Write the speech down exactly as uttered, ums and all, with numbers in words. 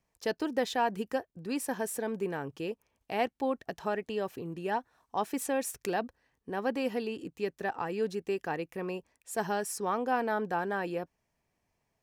चतुर्दशाधिक द्विसहस्रं दिनाङ्के airport authority of India officers club, नवदेहली इत्यत्र आयोजिते कार्यक्रमे सः स्वाङ्गानां दानाय